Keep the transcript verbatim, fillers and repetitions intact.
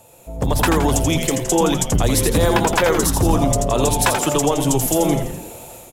My spirit was weak and poorly. I used to air when my parents called me. I lost touch with the ones who were for me.